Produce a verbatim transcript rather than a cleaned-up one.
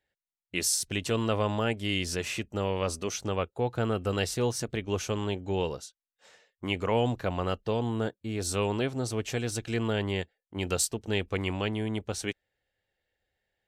Из сплетенного магией защитного воздушного кокона доносился приглушенный голос. Негромко, монотонно и заунывно звучали заклинания, недоступные пониманию непосвященных.